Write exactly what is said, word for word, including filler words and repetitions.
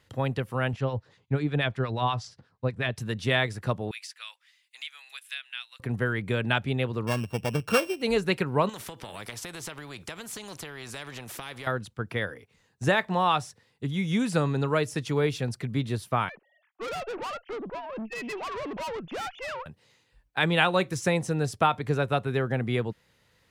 point differential, you know, even after a loss like that to the Jags a couple of weeks ago. And even with them not looking very good, not being able to run the football. The crazy thing is they could run the football. Like I say this every week. Devin Singletary is averaging five yards per carry. Zach Moss, if you use him in the right situations, could be just fine. I mean, I like the Saints in this spot because I thought that they were going to be able